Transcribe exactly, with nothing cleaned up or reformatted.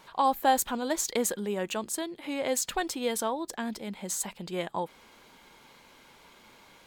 Our first panellist is Leo Johnson, who is twenty years old and in his second year of